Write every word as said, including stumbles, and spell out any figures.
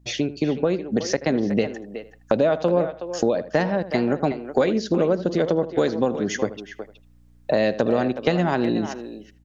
عشرين كيلو بايت بير سكند من الداتا، فده يعتبر في وقتها كان رقم كويس، ولغايه دلوقتي يعتبر كويس برضه مش وحش. آه طب لو هنتكلم على